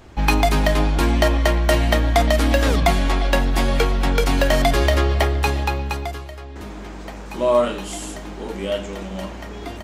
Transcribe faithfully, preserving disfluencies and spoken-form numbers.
Lawrence Obiajumo.